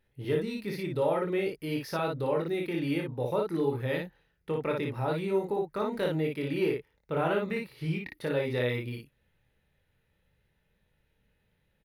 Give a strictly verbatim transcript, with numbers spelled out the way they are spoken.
यदि किसी दौड़ में एक साथ दौड़ने के लिए बहुत लोग हैं, तो प्रतिभागियों को कम करने के लिए प्रारंभिक हीट चलाई जाएगी।